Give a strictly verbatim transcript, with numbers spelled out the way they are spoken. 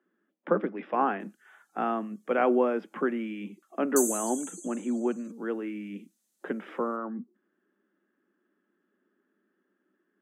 perfectly fine. Um, but I was pretty underwhelmed when he wouldn't really confirm